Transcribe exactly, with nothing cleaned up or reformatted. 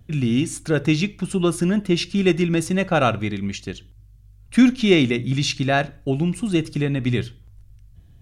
Birliği stratejik pusulasının teşkil edilmesine karar verilmiştir. Türkiye ile ilişkiler olumsuz etkilenebilir.